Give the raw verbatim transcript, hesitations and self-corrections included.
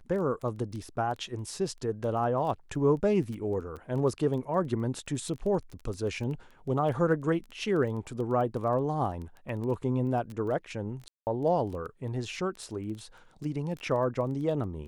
bearer of the dispatch insisted that I ought to obey the order, and was giving arguments to support the position, when I heard a great cheering to the right of our line, and looking in that direction, saw Lawler, in his shirt-sleeves, leading a charge on the enemy.